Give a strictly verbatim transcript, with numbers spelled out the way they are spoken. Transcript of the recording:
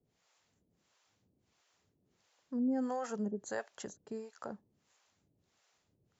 мне нужен рецепт чизкейка